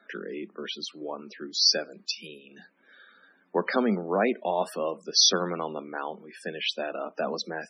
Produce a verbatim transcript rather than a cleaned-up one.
chapter eight, verses one through seventeen. We're coming right off of the Sermon on the Mount. We finished that up. That was Matthew